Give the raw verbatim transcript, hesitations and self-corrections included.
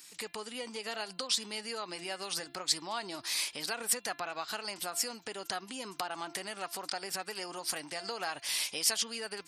que podrían llegar al dos coma cinco a mediados del próximo año. Es la receta para bajar la inflación, pero también para mantener la fortaleza del euro frente al dólar. Esa subida del